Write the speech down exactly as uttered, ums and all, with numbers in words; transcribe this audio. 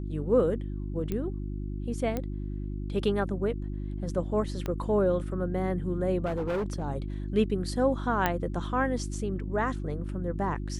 "You would, would you?" he said, taking out the whip as the horses recoiled from a man who lay by the roadside, leaping so high that the harness seemed rattling from their backs.